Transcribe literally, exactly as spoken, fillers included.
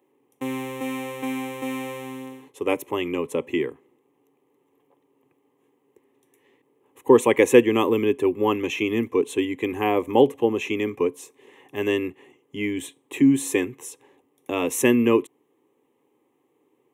So that's playing notes up here. Of course, like I said, you're not limited to one machine input, so you can have multiple machine inputs and then use two synths, uh, send notes